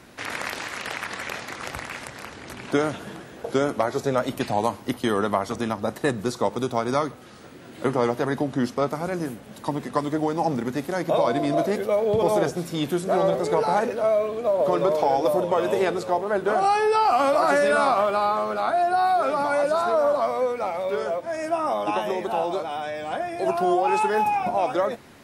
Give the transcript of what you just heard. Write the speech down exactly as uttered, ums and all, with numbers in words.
Du, du, vær så snill da, ikke ta det. Ikke gjør det, vær så snill da. Det er tredje skapet du tar i dag. Er du klar over at jeg blir konkurs på dette her, eller? Kan du, kan du ikke gå i noen andre butikker, da? Ikke bare i min butikk. Det koster nesten ti tusen kroner dette skapet her. Kan du betale for bare det ene skapet, vel, du? Vær så snill da. Vær så snill da. Du, du kan få lov å betale det over to år hvis du vil. Avdrag.